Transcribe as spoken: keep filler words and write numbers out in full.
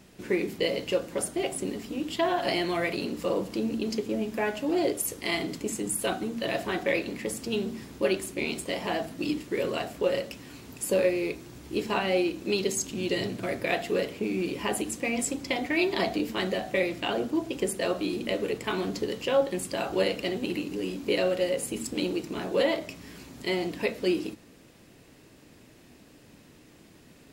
improve their job prospects in the future. I am already involved in interviewing graduates, and this is something that I find very interesting, what experience they have with real life work. So if I meet a student or a graduate who has experience in tendering, I do find that very valuable because they'll be able to come onto the job and start work and immediately be able to assist me with my work and hopefully